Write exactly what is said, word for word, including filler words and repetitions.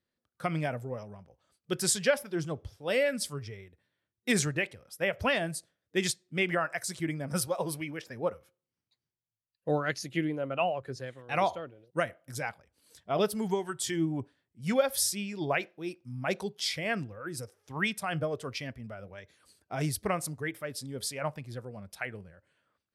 coming out of Royal Rumble. But to suggest that there's no plans for Jade is ridiculous. They have plans. They just maybe aren't executing them as well as we wish they would have. Or executing them at all because they haven't really started it. Right, exactly. Uh, let's move over to U F C lightweight Michael Chandler. He's a three-time Bellator champion, by the way. Uh, he's put on some great fights in U F C. I don't think he's ever won a title there.